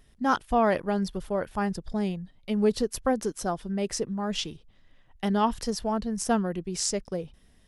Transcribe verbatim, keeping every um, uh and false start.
Not far it runs before it finds a plain, in which it spreads itself and makes it marshy, and oft has wanton summer to be sickly.